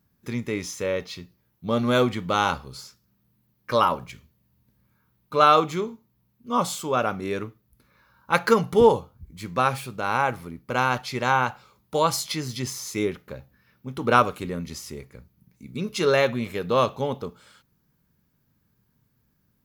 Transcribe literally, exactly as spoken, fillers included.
trinta e sete, Manuel de Barros, Cláudio. Cláudio, nosso arameiro, acampou debaixo da árvore para atirar postes de cerca. Muito bravo aquele ano de seca. E vinte léguas em redor, contam,